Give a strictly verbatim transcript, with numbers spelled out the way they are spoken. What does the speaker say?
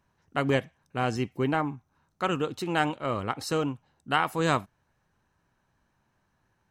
Đặc biệt là dịp cuối năm, các lực lượng chức năng ở Lạng Sơn đã phối hợp